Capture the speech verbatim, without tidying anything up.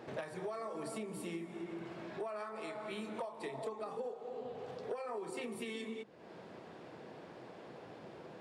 但是我人有信心，我人会比国前做较好，我人有信心。